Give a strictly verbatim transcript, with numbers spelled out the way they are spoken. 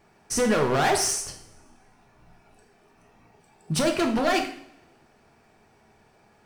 Is it a rest? Jacob Blake